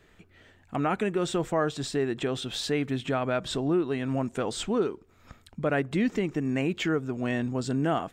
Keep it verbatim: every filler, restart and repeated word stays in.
I'm not going to go so far as to say that Joseph saved his job absolutely in one fell swoop, but I do think the nature of the win was enough.